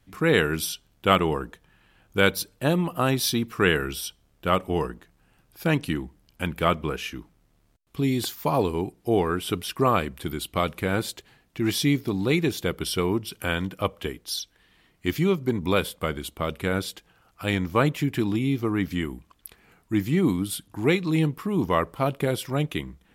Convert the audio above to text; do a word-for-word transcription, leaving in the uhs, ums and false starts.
prayers dot org. That's M I C prayers dot org. Thank you, and God bless you. Please follow or subscribe to this podcast to receive the latest episodes and updates. If you have been blessed by this podcast, I invite you to leave a review. Reviews greatly improve our podcast ranking